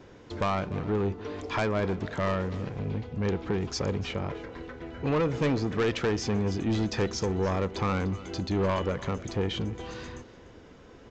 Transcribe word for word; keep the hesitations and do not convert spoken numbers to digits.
spot, and it really highlighted the car and made a pretty exciting shot. And one of the things with ray tracing is it usually takes a lot of time to do all that computation.